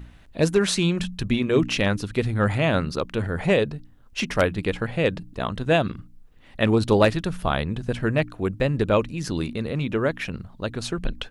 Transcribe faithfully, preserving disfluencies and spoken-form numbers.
As there seemed to be no chance of getting her hands up to her head, she tried to get her head down to them, and was delighted to find that her neck would bend about easily in any direction, like a serpent.